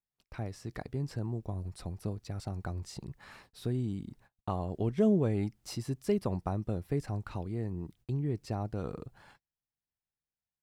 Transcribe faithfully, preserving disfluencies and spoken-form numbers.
它也是改编成木管重奏加上钢琴，所以呃，我认为其实这种版本非常考验音乐家的